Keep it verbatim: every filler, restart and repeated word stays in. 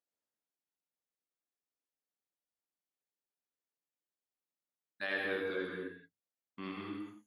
Evet, evet, öyleyim. Hı hı.